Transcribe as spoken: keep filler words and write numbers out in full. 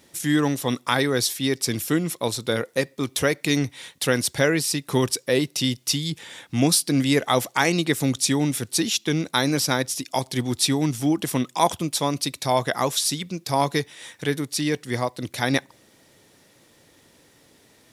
Führung von i O S vierzehn Punkt fünf, also der Apple Tracking Transparency, kurz A T T, mussten wir auf einige Funktionen verzichten. Einerseits die Attribution wurde von achtundzwanzig Tage auf sieben Tage reduziert. Wir hatten keine